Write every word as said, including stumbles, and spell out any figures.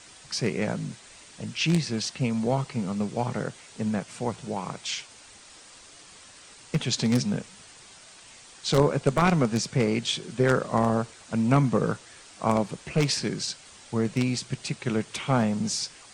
six a.m., and Jesus came walking on the water in that fourth watch. Interesting, isn't it? So at the bottom of this page, there are a number of places where these particular times